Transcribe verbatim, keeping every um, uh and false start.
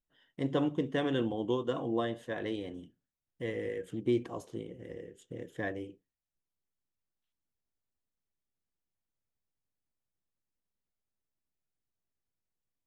انت ممكن تعمل الموضوع ده اونلاين فعليا يعني، آه، في البيت اصلي، آه، ف- فعليا.